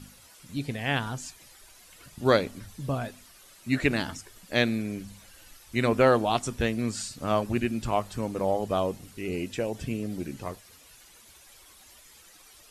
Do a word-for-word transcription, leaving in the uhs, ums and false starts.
you can ask. Right. But you can ask. And, you know, there are lots of things. Uh, we didn't talk to him at all about the A H L team. We didn't talk